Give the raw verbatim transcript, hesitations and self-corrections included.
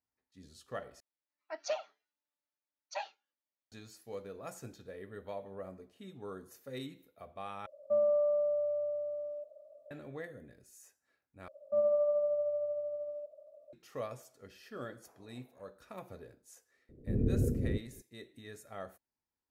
Jesus Christ. Just for the lesson today revolve around the keywords faith, abide, and awareness. Now, trust, assurance, belief, or confidence. In this case, it is our